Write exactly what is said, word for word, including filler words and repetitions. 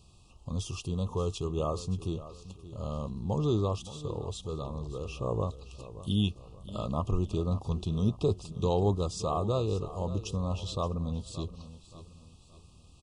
one suštine koje će objasniti možda i zašto se ovo sve danas dešava i napraviti jedan kontinuitet do ovoga sada, jer obično naši savremenici